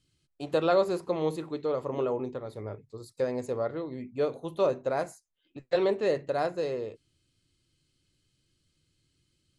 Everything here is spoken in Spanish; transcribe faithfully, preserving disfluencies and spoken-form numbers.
Interlagos es como un circuito de la Fórmula Uno internacional, entonces queda en ese barrio. Y yo justo detrás, literalmente detrás de,